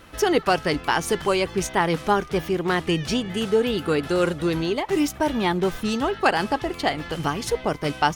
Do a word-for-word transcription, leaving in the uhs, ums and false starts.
Porta il Pass puoi acquistare porte firmate G D Dorigo e D O R duemila risparmiando fino al quaranta per cento. Vai su porta il pass